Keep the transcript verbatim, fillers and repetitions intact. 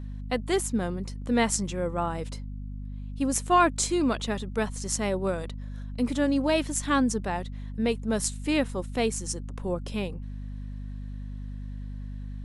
At this moment the messenger arrived. He was far too much out of breath to say a word, and could only wave his hands about and make the most fearful faces at the poor king.